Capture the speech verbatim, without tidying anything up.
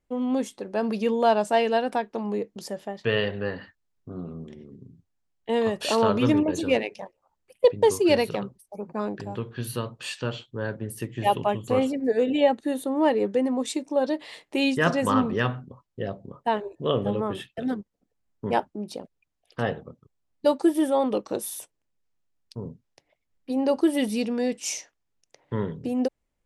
Sunmuştur. Ben bu yıllara, sayılara taktım bu, bu sefer. B M. Hmm. Evet ama altmışlarda mıydı bilinmesi acaba? gereken. Bilinmesi gereken bir soru kanka. bin dokuz yüz altmışlar veya bin sekiz yüz Ya bak sen otuzlar. şimdi öyle yapıyorsun var ya benim o şıkları Yapma değiştiresim abi geliyor. yapma. Yapma. Tamam, Normal oku tamam, şıkları. tamam. Hı. Yapmayacağım. Haydi bakalım. dokuz yüz on dokuz, Hı. bin dokuz yüz yirmi üç, Hı. bin dokuz yüz